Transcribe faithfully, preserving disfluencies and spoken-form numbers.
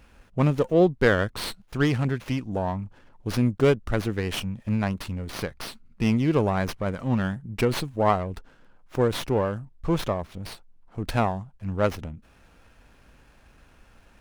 One of the old barracks, three hundred feet long, was in good preservation in nineteen oh six, being utilized by the owner, Joseph Wild, for a store, post office, hotel, and residence.